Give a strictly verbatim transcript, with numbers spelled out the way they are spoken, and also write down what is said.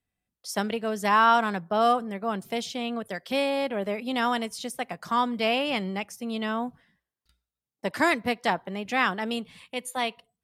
somebody goes out on a boat and they're going fishing with their kid or they're, you know, and it's just like a calm day. And next thing you know, the current picked up and they drowned. I mean, it's like